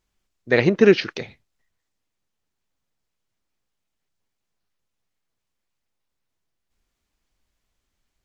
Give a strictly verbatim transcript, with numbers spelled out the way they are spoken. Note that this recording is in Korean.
내가 힌트를 줄게.